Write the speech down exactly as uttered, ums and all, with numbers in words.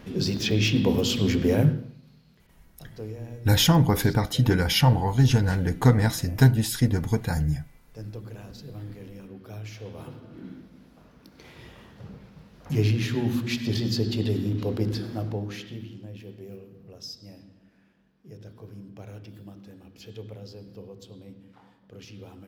La chambre fait partie de la Chambre régionale de commerce et d'industrie de Bretagne. Ježíšův čtyřicetidenní pobyt na poušti víme, že byl vlastně je takovým paradigmatem a předobrazem toho, co my prožíváme